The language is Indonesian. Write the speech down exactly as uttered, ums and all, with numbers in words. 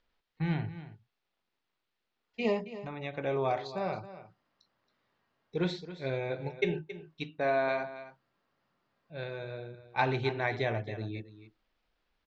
Hmm, iya, namanya kadaluarsa. Terus eh, mungkin kita eh, alihin aja lah dari